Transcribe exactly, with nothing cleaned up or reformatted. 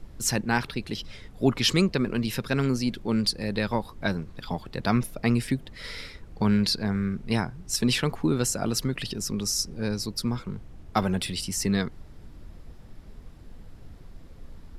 ist halt nachträglich rot geschminkt, damit man die Verbrennung sieht und äh, der Rauch, also der Rauch, der Dampf eingefügt. Und ähm, ja, das finde ich schon cool, was da alles möglich ist, um das äh, so zu machen. Aber natürlich die Szene